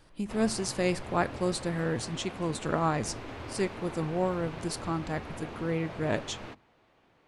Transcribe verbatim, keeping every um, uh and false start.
He thrust his face quite close to hers, and she closed her eyes, sick with the horror of this contact with the degraded wretch.